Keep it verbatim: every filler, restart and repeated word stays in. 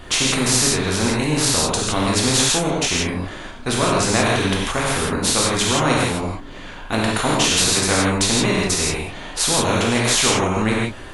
he considered as an insult upon his misfortune, as well as an evident preference of his rival, and conscious of his own timidity, swallowed an extraordinary